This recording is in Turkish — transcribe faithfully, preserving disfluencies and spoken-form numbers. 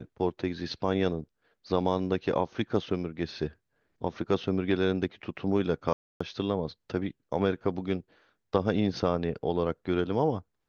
Portekiz, İspanya'nın zamanındaki Afrika sömürgesi, Afrika sömürgelerindeki tutumuyla karşılaştırılamaz. Tabii Amerika bugün daha insani olarak görelim ama